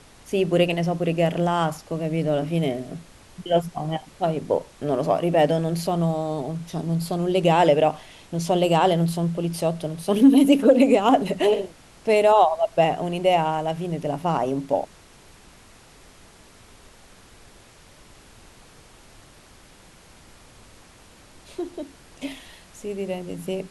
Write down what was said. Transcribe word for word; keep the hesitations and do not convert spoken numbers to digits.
Sì, pure che ne so, pure Garlasco, capito? Alla fine lo so, eh. Poi boh, non lo so, ripeto, non sono, cioè, non sono un legale, però non sono legale, non sono un poliziotto, non sono un medico legale. Però vabbè, un'idea alla fine te la fai un po'. Sì, direi di sì.